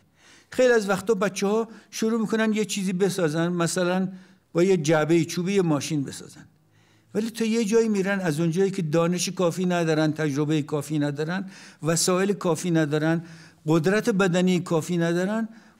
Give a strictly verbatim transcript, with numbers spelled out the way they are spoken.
خیلی از وقتا بچه ها شروع میکنن یه چیزی بسازن، مثلا با یه جعبه چوبی یه ماشین بسازن، ولی تا یه جایی میرن، از اونجایی که دانش کافی ندارن، تجربه کافی ندارن، وسایل کافی ندارن، قدرت بدنی کافی ندارن،